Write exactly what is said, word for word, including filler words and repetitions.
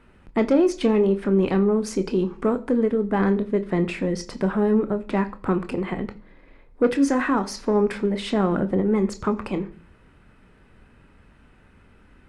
A day's journey from the Emerald City brought the little band of adventurers to the home of Jack Pumpkinhead, which was a house formed from the shell of an immense pumpkin.